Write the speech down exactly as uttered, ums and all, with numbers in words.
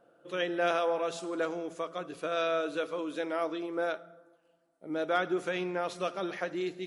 يطع الله ورسوله فقد فاز فوزا عظيما. أما بعد، فإن أصدق الحديث